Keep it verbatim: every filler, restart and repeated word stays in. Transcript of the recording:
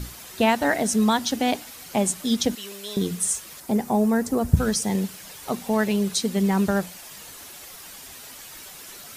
Gather as much of it as each of you needs, an omer to a person according to the number of